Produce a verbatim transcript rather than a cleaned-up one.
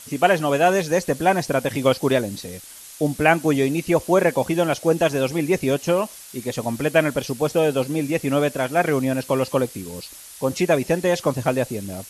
Principales novedades de este plan estratégico escurialense. Un plan cuyo inicio fue recogido en las cuentas de dos mil dieciocho y que se completa en el presupuesto de dos mil diecinueve tras las reuniones con los colectivos. Conchita Vicente es concejal de Hacienda.